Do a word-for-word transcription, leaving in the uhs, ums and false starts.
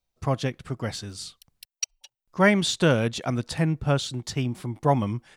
project progresses. Graham Sturge and the ten-person team from Bromham